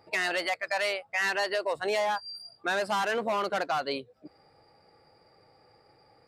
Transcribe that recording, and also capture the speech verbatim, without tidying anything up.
कैमरे चेक करे, कैमरे च कुछ नहीं आया। मैं सारे फोन खड़का दी।